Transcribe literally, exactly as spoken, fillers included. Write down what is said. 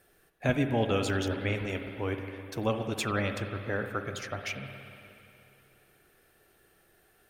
Heavy bulldozers are mainly employed to level the terrain to prepare it for construction.